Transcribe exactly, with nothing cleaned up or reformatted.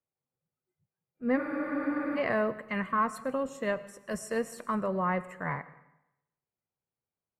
Members of the Oak and Hospital ships assist on the live track.